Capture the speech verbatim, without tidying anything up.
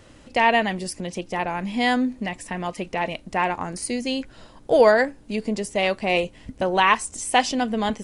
data and I'm just going to take data on him. Next time I'll take data, data on Susie. Or you can just say, okay, the last session of the month is